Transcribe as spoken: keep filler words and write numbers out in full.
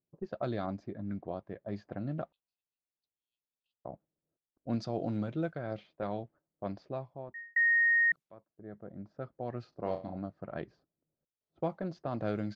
Dis alliansie in Ngwathe eis dringende ons sal onmiddellike herstel van slaggate, padstrepe en sigbare straatname vereis. Swak instandhoudings